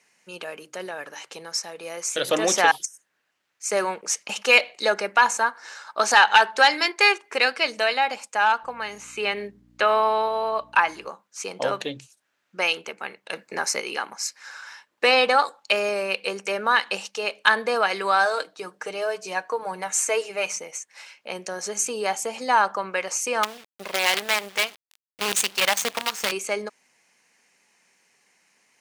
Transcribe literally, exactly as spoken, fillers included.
Mira, ahorita la verdad es que no sabría Pero son decirte, o sea, muchos. según, es que lo que pasa, o sea, actualmente creo que el dólar está como en ciento algo, Ok. ciento veinte, pon- eh, no sé, digamos. Pero eh, el tema es que han devaluado, yo creo, ya como unas seis veces. Entonces, si haces la conversión, realmente ni siquiera sé cómo se dice el